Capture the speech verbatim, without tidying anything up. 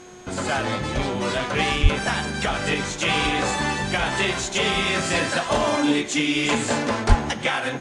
And you'll agree that cottage cheese, cottage cheese is the only cheese I got.